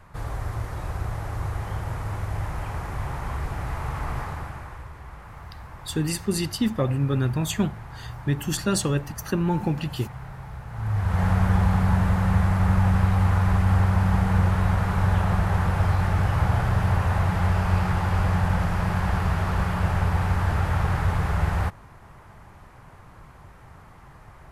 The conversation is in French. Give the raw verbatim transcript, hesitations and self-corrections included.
Ce dispositif part d'une bonne intention, mais tout cela serait extrêmement compliqué.